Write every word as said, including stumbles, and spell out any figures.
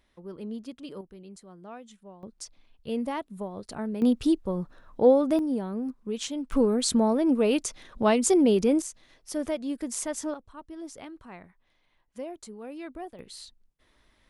will immediately open into a large vault. In that vault are many people, old and young, rich and poor, small and great, wives and maidens, so that you could settle a populous empire. There too are your brothers.